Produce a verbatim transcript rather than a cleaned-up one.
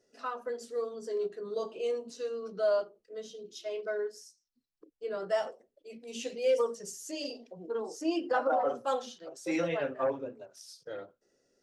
conference rooms and you can look into the commission chambers, you know, that you, you should be able to see, see government functioning. Ceiling and openness. Yeah.